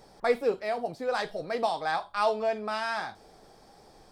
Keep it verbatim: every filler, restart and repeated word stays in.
ไปสืบเอลผมชื่ออะไรผมไม่บอกแล้วเอาเงินมา